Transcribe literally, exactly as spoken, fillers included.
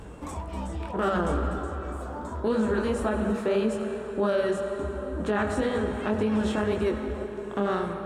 Um, what was really a slap in the face was Jackson, I think, was trying to get um,